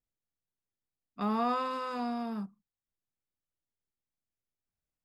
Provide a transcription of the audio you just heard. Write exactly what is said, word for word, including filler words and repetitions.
ああ、